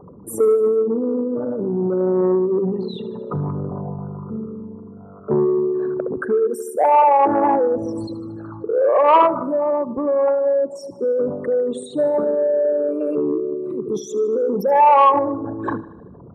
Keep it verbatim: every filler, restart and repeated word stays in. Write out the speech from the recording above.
Criticized all your bullets ricochet. You shoot them down.